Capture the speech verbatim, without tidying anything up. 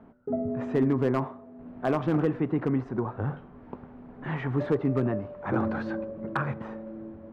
C'est le nouvel an. Alors j'aimerais le fêter comme il se doit. Hein? Je vous souhaite une bonne année. Allons, Dos. Arrête.